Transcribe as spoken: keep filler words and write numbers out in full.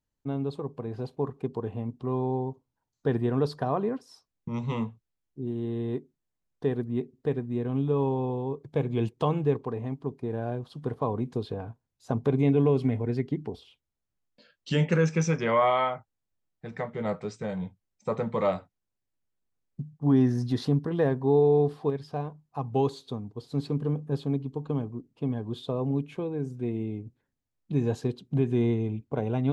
dando sorpresas porque, por ejemplo, perdieron los Cavaliers, Ujú. eh, perdi- perdieron lo, perdió el Thunder, por ejemplo, que era súper favorito, o sea, están perdiendo los mejores equipos. ¿Quién crees que se lleva el campeonato este año, esta temporada? Pues yo siempre le hago fuerza a Boston. Boston siempre me- es un equipo que me, gu- que me ha gustado mucho desde, desde hace, desde el, por ahí el año